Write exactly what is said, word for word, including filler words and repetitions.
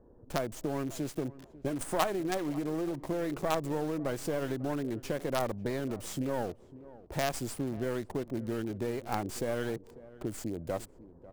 type storm system. Then Friday night we get a little clearing, clouds roll in by Saturday morning, and check it out, a band of snow passes through very quickly during the day on Saturday. Could see a dust